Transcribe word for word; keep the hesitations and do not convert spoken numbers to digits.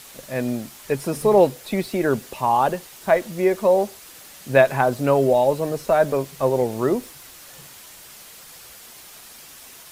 And it's this little two-seater pod type vehicle that has no walls on the side, but a little roof.